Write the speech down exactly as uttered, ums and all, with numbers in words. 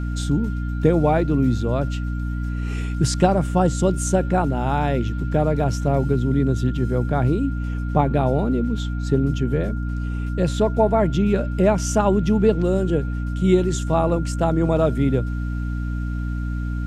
Sul, tem o Ai do Luizotti. Os caras fazem só de sacanagem, o cara gastar a gasolina se ele tiver o carrinho, pagar ônibus se ele não tiver. É só covardia, é a saúde de Uberlândia que eles falam que está a mil maravilha.